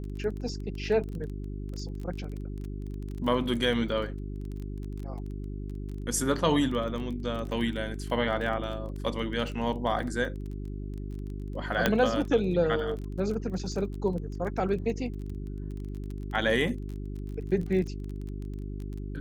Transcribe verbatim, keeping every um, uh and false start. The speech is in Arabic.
شفت سكتشات منه بس ما اتفرجتش عليه. لا برضه جامد قوي اه بس ده طويل بقى، ده مدة طويلة يعني تتفرج عليه على فترة كبيرة عشان هو أربع أجزاء وحلقات بمناسبة بقى ال حلقة. بمناسبة المسلسلات الكوميدي، اتفرجت على البيت بيتي؟ على إيه؟ البيت بيتي